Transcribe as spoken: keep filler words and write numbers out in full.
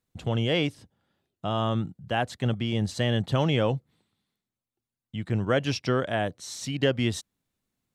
twenty-eighth. Um, that's going to be in San Antonio. You can register at C W